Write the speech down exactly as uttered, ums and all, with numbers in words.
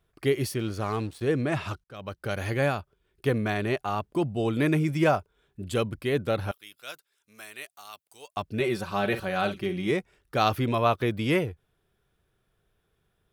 کہ اس الزام سے میں ہکا بکا رہ گیا کہ میں نے آپ کو بولنے نہیں دیا جبکہ درحقیقت میں نے آپ کو اپنے اظہار خیال کے لیے کافی مواقع دیے۔